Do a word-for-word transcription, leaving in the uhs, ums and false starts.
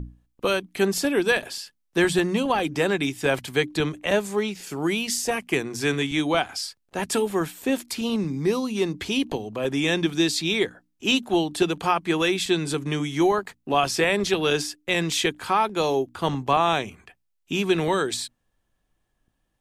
But consider this. There's a new identity theft victim every three seconds in the U S That's over fifteen million people by the end of this year, equal to the populations of New York, Los Angeles, and Chicago combined. Even worse,